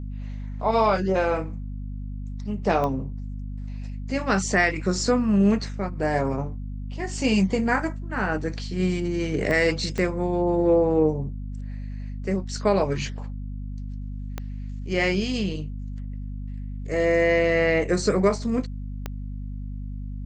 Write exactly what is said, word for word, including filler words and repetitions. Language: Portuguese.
Olha, então, tem uma série que eu sou muito fã dela, que assim, tem nada com nada, que é de terror, terror psicológico. E aí, é, eu, sou- eu gosto muito